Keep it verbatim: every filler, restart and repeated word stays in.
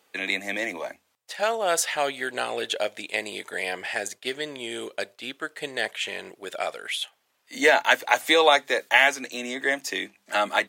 affinity in him anyway. Tell us how your knowledge of the Enneagram has given you a deeper connection with others. Yeah, I, I feel like that as an Enneagram two, um, I